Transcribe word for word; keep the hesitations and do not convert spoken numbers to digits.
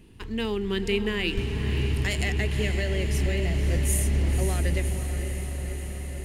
Known Monday night. I, I, I can't really explain it. It's a lot of different.